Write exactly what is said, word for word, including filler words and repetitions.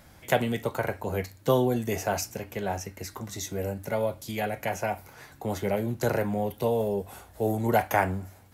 que a mí me toca recoger todo el desastre que él hace, que es como si se hubiera entrado aquí a la casa, como si hubiera habido un terremoto o, o un huracán.